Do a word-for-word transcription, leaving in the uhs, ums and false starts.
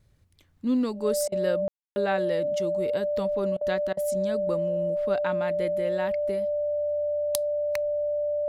Nunogo si le bɔ la le dzogoe etɔ̃ ƒe nutata si nye gbemumu ƒe amadede la te.